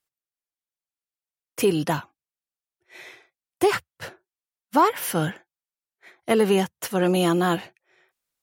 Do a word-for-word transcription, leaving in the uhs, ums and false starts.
Tilda. Depp? Varför? Eller vet vad du menar.